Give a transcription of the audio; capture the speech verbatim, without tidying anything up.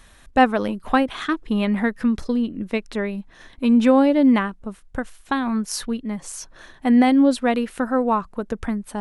Beverly, quite happy in her complete victory, enjoyed a nap of profound sweetness, and then was ready for her walk with the princess.